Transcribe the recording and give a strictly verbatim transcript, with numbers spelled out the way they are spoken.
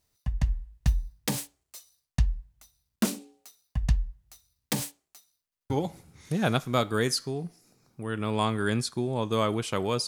Cool. Yeah, enough about grade school. We're no longer in school, although I wish I was